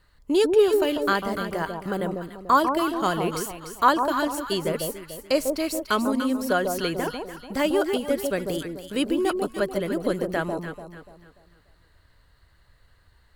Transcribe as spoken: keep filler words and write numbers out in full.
Nucleophile ఆధారంగా మనం alkyl halides, alcohols ఈథర్స్, esters ammonium salts లేదా థయోఈథర్స్ వంటి విభిన్న ఉత్పత్తులను పొందుతాము.